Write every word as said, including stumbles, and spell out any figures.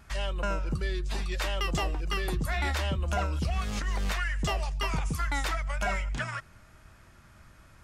Animal, it may be an animal, it may be an animal. One, two, three, four, five, six, seven, eight, nine.